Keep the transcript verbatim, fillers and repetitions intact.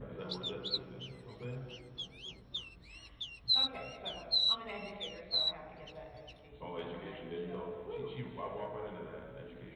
Okay, so I'm an educator, so I have to get that education. Oh, education, there you go. She, she, I walk right into that, education.